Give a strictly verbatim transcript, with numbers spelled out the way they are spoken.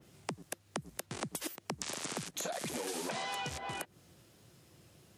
Techno rock.